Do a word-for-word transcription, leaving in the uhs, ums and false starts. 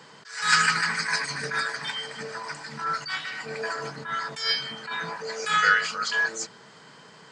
Very first one.